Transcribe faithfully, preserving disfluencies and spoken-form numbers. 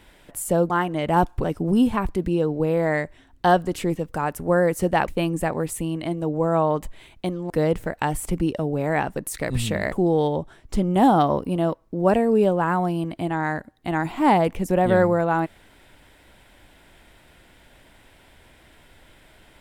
So line it up. Like, we have to be aware of the truth of God's word so that things that we're seeing in the world and good for us to be aware of with scripture. Mm-hmm. Cool to know, you know, what are we allowing in our, in our head? Because whatever yeah. we're allowing